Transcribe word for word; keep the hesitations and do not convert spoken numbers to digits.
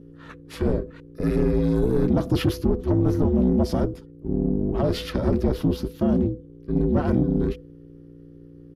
فاللقطة شو استوتهم نزلوا من المصعد، وهذا الجاسوس الثاني اللي مع